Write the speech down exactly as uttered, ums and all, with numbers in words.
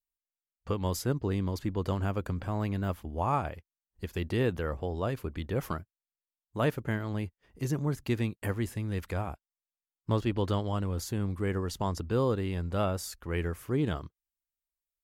Put most simply, most people don't have a compelling enough why. If they did, their whole life would be different. Life apparently isn't worth giving everything they've got. Most people don't want to assume greater responsibility and thus greater freedom.